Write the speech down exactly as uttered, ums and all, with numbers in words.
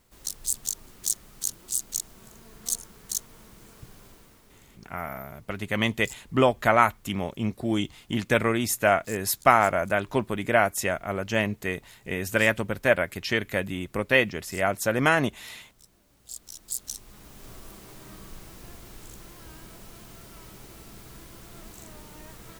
Uh, praticamente blocca l'attimo in cui il terrorista eh, spara dal colpo di grazia all'agente eh, sdraiato per terra che cerca di proteggersi e alza le mani.